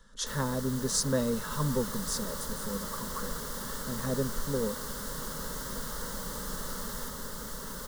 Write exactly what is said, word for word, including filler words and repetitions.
had in dismay humbled themselves before the conqueror and had implored